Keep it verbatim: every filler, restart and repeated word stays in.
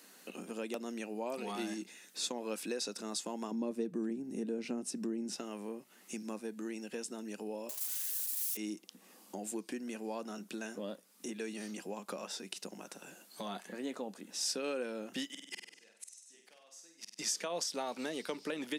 regarde dans le miroir ouais. et son reflet se transforme en mauvais Breen. Et le gentil Breen s'en va et mauvais Breen reste dans le miroir. Et on voit plus le miroir dans le plan. Ouais. Et là, il y a un miroir cassé qui tombe à terre. Ouais. Rien compris. Ça, là... Puis, il est cassé. Il se casse lentement. Il y a comme plein de vitres